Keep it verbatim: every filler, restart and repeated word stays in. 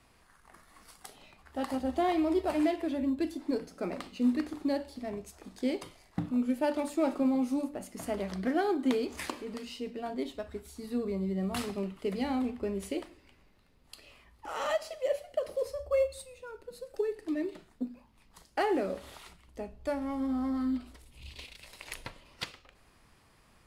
Ta, ta, ta, ta. Ils m'ont dit par email que j'avais une petite note quand même. J'ai une petite note qui va m'expliquer. Donc je fais attention à comment j'ouvre parce que ça a l'air blindé. Et de chez blindé, je n'ai pas pris de ciseaux bien évidemment, vous en doutez bien, hein, vous me connaissez. Ah, j'ai bien fait de pas trop secouer dessus, j'ai un peu secoué quand même. Alors, ta, ta.